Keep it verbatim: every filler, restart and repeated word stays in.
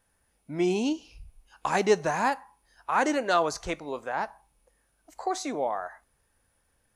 Me? I did that? I didn't know I was capable of that. Of course you are.